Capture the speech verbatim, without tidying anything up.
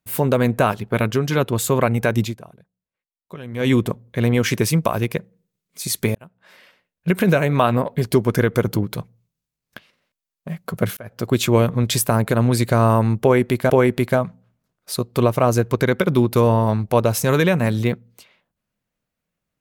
fondamentali per raggiungere la tua sovranità digitale. Con il mio aiuto e le mie uscite simpatiche, si spera, riprenderai in mano il tuo potere perduto. Ecco, perfetto. Qui ci, vuole, ci sta anche una musica un po' epica, un po' epica, sotto la frase il potere perduto, un po' da Signore degli Anelli.